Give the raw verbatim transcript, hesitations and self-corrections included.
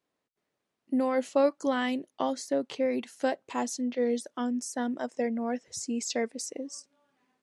Norfolk Line also carried foot passengers on some of their North Sea services.